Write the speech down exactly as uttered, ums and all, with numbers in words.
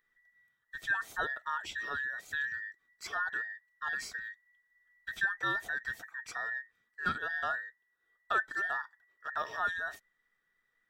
If your friend actually has your thing, tell them, honestly. If you're going through a difficult time, let them know. Open it up, let them have your